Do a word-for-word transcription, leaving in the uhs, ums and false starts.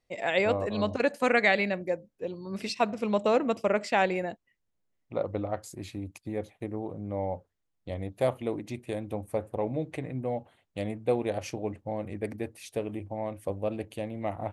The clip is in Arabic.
عياط اه اه. المطار اتفرج علينا بجد، الم- مفيش حد في المطار ما اتفرجش علينا. لا بالعكس، اشي كثير حلو انه يعني بتعرف لو اجيتي عندهم فترة، وممكن انه يعني تدوري على شغل هون، اذا قدرت تشتغلي هون فتظلك يعني مع